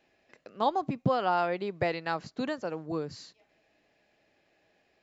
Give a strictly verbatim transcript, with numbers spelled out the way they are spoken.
normal people are already bad enough students are the worst